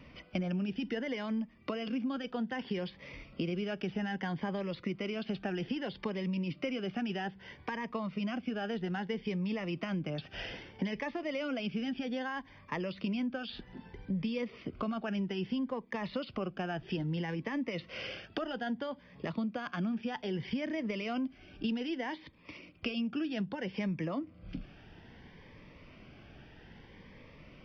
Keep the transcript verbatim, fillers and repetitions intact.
en el municipio de León por el ritmo de contagios y debido a que se han alcanzado los criterios establecidos por el Ministerio de Sanidad para confinar ciudades de más de cien mil habitantes. En el caso de León, la incidencia llega a los quinientos diez coma cuarenta y cinco casos por cada cien mil habitantes. Por lo tanto, la Junta anuncia el cierre de León y medidas que incluyen, por ejemplo,